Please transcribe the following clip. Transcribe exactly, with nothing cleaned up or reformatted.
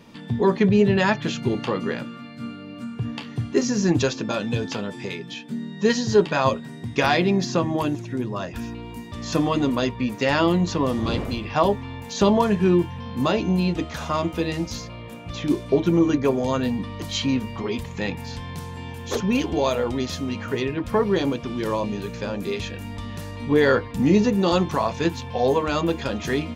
or it could be in an after-school program. This isn't just about notes on a page. This is about guiding someone through life. Someone that might be down, someone might need help, someone who might need the confidence to ultimately go on and achieve great things. Sweetwater recently created a program with the We Are All Music Foundation, where music nonprofits all around the country